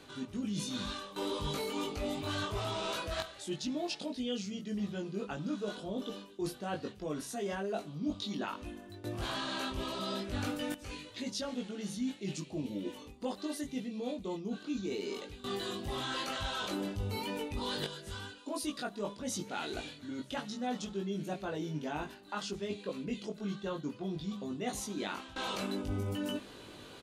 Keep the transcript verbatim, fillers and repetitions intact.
de Doulizy. Ce dimanche trente et un juillet deux mille vingt-deux à neuf heures trente au stade Paul Sayal Moukila. Chrétiens de Doulizy et du Congo, portons cet événement dans nos prières. Consécrateur principal, le cardinal Dieudonné Nzapalainga, archevêque métropolitain de Bangui en R C A.